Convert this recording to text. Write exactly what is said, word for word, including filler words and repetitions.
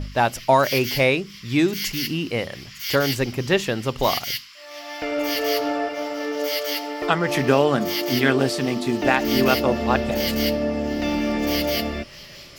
That's R A K U T E N. Terms and conditions apply. I'm Richard Dolan, and you're listening to That U F O Podcast.